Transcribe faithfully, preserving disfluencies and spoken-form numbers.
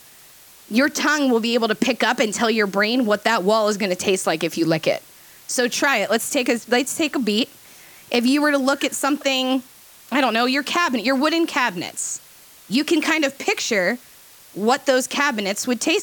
your tongue will be able to pick up and tell your brain what that wall is going to taste like if you lick it. So try it. Let's take a let's take a beat. If you were to look at something, I don't know, your cabinet, your wooden cabinets, you can kind of picture what those cabinets would taste